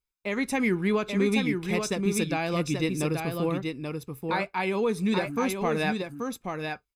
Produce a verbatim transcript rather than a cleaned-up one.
Every time you rewatch a movie, you catch that piece of dialogue you didn't notice before. You didn't notice before. I, I always knew that first part of that. That first part of that